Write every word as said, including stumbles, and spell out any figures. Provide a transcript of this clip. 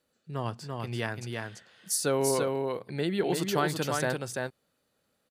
not, not in the end. In the end. So, so maybe also maybe trying also to understand, to understand